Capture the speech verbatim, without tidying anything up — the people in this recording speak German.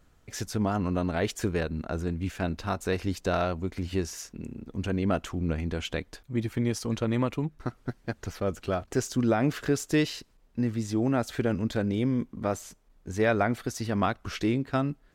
zu machen und dann reich zu werden. Also inwiefern tatsächlich da wirkliches Unternehmertum dahinter steckt. Wie definierst du Unternehmertum? Das war jetzt klar. Dass du langfristig eine Vision hast für dein Unternehmen, was sehr langfristig am Markt bestehen kann,